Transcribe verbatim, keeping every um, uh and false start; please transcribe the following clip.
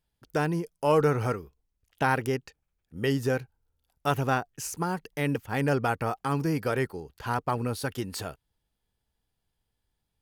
रप्तानी अर्डरहरू target, Meijer अथवा smart and फाइनलबाट आउँदै गरेको थाहा पाउन सकिन्छ।